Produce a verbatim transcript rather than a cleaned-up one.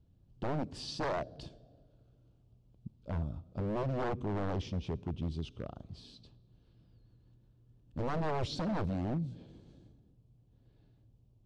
Don't accept uh, a mediocre relationship with Jesus Christ. And I know there are some of you